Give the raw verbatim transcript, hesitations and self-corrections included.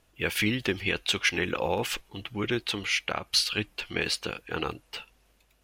Er fiel dem Herzog schnell auf und wurde zum Stabsrittmeister ernannt.